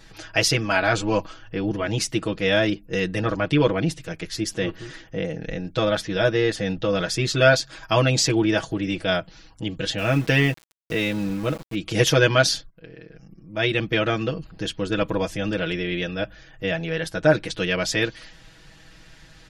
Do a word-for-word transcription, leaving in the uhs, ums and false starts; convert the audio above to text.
a ese marasmo eh, urbanístico que hay, eh, de normativa urbanística que existe uh-huh. eh, en todas las ciudades, en todas las islas, a una inseguridad jurídica impresionante, eh, bueno, y que eso además eh, va a ir empeorando después de la aprobación de la Ley de Vivienda eh, a nivel estatal, que esto ya va a ser